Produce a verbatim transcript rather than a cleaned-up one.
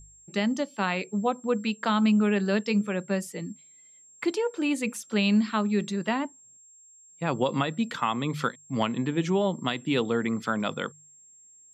identify what would be calming or alerting for a person. Could you please explain how you do that? Yeah, what might be calming for one individual might be alerting for another.